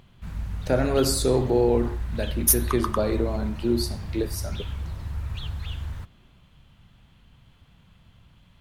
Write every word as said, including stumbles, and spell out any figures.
Taran was so bored that he took his biro and drew some glyphs on the page.